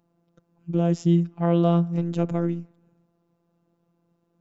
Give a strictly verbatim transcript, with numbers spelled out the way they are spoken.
Blaisi, Arla, and Jabari.